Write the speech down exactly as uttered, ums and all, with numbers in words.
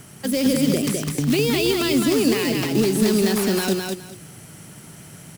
Fazer residência. Vem aí mais um INARI, o Exame Nacional